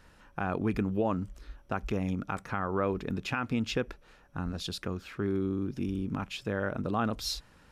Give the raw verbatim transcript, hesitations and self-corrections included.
Uh, Wigan won that game at Carrow Road in the Championship. And let's just go through the match there and the lineups.